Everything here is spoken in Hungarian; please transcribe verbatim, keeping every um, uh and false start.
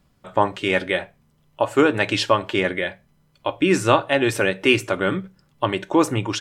van kérge. A földnek is van kérge. A pizza először egy tésztagömb, amit kozmikus